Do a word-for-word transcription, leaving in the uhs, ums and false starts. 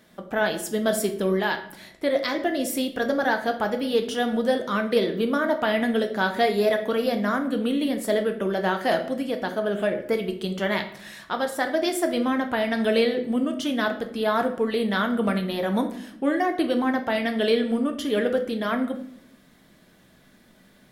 Price விமர்சித்துள்ளார். திரு Albanese பிரதமராக பதவியேற்ற முதல் ஆண்டில் விமான பயணங்களுக்காக ஏறக்குறைய நான்கு மில்லியன் செலவிட்டுள்ளதாக புதிய தகவல்கள் தெரிவிக்கின்றன. அவர் சர்வதேச விமான பயணங்களில் முன்னூற்றி நாற்பத்தி ஆறு புள்ளி நான்கு மணி நேரமும் உள்நாட்டு விமான பயணங்களில் முன்னூற்றி எழுபத்தி நான்கு